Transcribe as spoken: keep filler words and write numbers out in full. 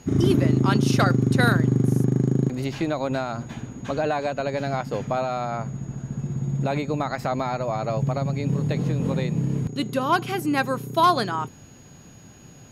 even on sharp turns. Desisyon ako na mag-alaga talaga ng aso para lagi ko makasama araw-araw para maging protection ko rin. The dog has never fallen off